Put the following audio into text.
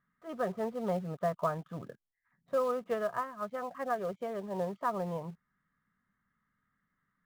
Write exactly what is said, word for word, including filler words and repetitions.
自己本身是没什么在关注的，所以我就觉得，哎，好像看到有些人可能上了年纪，